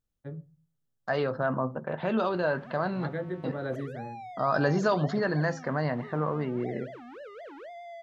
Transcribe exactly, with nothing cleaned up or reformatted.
فاهم؟ ايوه فاهم قصدك، حلو قوي ده كمان. الحاجات دي بتبقى لذيذة يعني. اه لذيذه ومفيده للناس كمان، يعني حلو قوي.